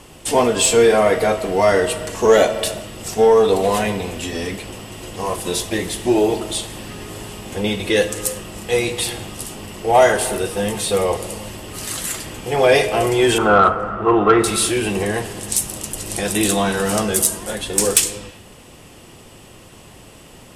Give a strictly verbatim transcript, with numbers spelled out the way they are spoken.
Just wanted to show you how I got the wires prepped for the winding jig off this big spool, because I need to get eight wires for the thing. So anyway, I'm using a little Lazy Susan here. Had these lying around, they actually work.